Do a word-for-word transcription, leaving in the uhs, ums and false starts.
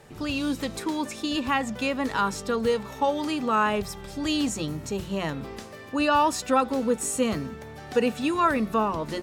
use the tools He has given us to live holy lives pleasing to Him. We all struggle with sin, but if you are involved in